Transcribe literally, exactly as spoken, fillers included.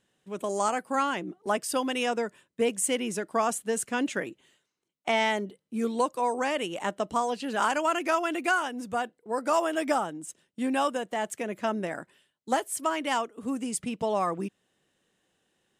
with a lot of crime, like so many other big cities across this country. And you look already at the politicians. I don't want to go into guns, but we're going to guns. You know that that's going to come there. Let's find out who these people are. We